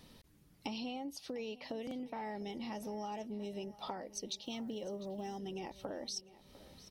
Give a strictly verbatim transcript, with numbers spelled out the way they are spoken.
A hands-free coded environment has a lot of moving parts, which can be overwhelming at first.